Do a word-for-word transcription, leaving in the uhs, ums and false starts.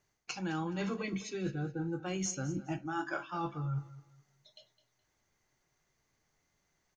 Canal never went further than the basin at Market Harborough.